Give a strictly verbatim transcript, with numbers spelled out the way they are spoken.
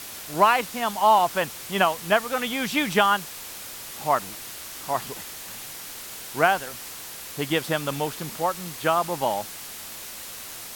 write him off and, you know, never going to use you, John. Hardly, hardly. Rather, he gives him the most important job of all.